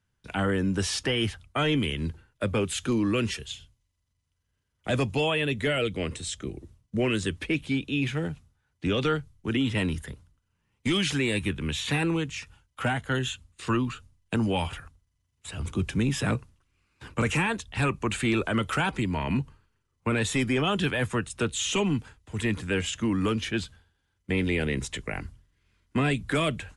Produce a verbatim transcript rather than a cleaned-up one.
are in the state I'm in about school lunches. I have a boy and a girl going to school. One is a picky eater, the other would eat anything. Usually I give them a sandwich, crackers, fruit and water. Sounds good to me, Sal. But I can't help but feel I'm a crappy mom when I see the amount of efforts that some put into their school lunches, mainly on Instagram. My God,